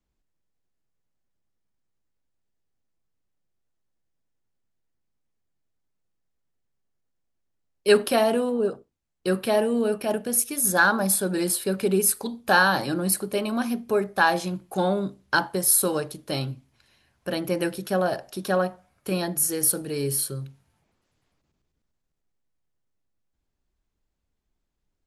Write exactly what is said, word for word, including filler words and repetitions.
Eu quero, eu, eu quero, eu quero pesquisar mais sobre isso, porque eu queria escutar. Eu não escutei nenhuma reportagem com a pessoa que tem, para entender o que que ela, o que que ela tem a dizer sobre isso.